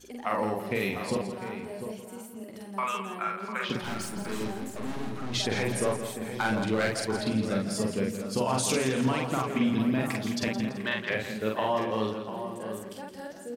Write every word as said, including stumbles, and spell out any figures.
are okay. So, okay. The heads up and your expertise on the subject. So Australia might not be the metal technique that all